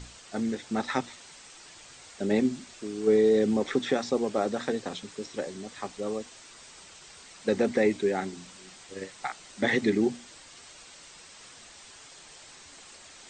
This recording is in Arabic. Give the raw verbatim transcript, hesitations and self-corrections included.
أمن في متحف. تمام. والمفروض في عصابة بقى دخلت عشان تسرق المتحف دوت. ده ده بدايته يعني. بهدلوه